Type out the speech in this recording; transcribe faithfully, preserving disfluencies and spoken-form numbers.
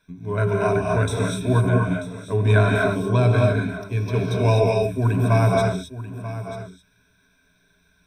We'll have a lot of questions for them. We'll be on from eleven until twelve forty-five.